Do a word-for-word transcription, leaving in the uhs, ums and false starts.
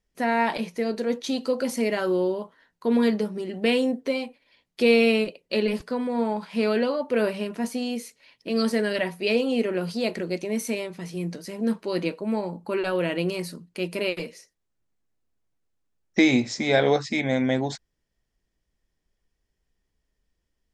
Está este otro chico que se graduó como en el dos mil veinte, que él es como geólogo, pero es énfasis en oceanografía y en hidrología, creo que tiene ese énfasis, entonces nos podría como colaborar en eso. ¿Qué crees? Sí, sí, algo así, me, me gusta.